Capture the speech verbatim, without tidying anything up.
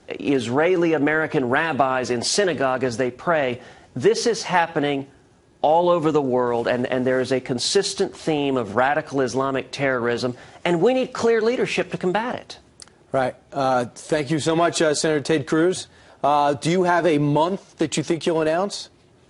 Israeli-American rabbis in synagogue as they pray. This is happening all over the world, and, and there is a consistent theme of radical Islamic terrorism, and we need clear leadership to combat it. Right. Uh, thank you so much, uh, Senator Ted Cruz. Uh, do you have a month that you think you'll announce?